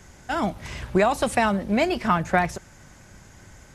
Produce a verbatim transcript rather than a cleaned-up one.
We also found that many contracts